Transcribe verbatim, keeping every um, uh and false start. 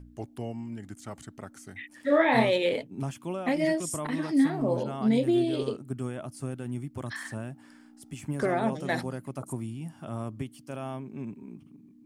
potom někdy třeba při praxi. Right. Na škole, abych řekl pravdu, tak jsem možná ani Maybe... nevěděl, kdo je a co je daňový poradce. Spíš mě zaujal ten obor jako takový, byť teda